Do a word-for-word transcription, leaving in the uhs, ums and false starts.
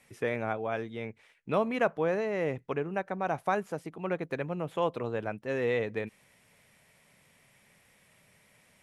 dicen a alguien, no, mira, puedes poner una cámara falsa, así como la que tenemos nosotros delante de, de